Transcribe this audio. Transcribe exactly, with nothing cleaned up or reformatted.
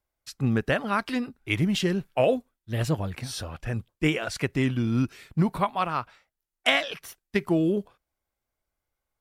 med Dan Rachlin, Eddie Michel og Lasse Rolkær. Sådan, der skal det lyde. Nu kommer der alt det gode